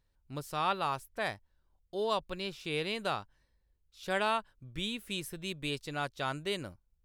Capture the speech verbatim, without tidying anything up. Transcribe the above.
मसाल आस्तै, ओह् अपने शेयरें दा छड़ा बीह् फीसदी बेचना चांह्‌दे न।